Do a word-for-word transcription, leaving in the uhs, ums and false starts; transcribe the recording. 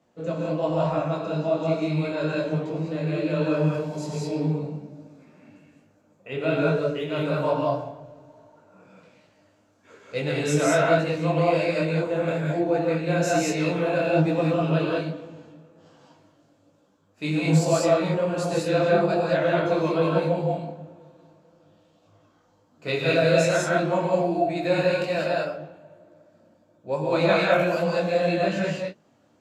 واتقوا الله حق تقاته ولا تموتن إلا وأنتم مسلمون. عباد عباد الله، إن من سعادة المرء أن يكون محبوبا للناس يدعون له بظهر الغيب، فيه الصالحون مستجابو الدعوة وغيرهم. كيف لا يسعد المرء بذلك وهو يعلم أن للبشر